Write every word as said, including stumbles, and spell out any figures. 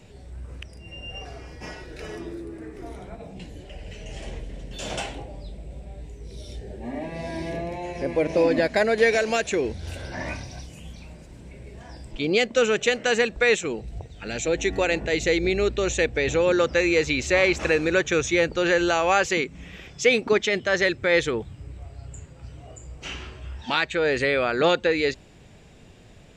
En Puerto Boyacá no llega el macho. quinientos ochenta es el peso. A las ocho y cuarenta y seis minutos se pesó lote dieciséis, tres mil ochocientos es la base, cinco ochenta es el peso. Macho de ceba, lote diez.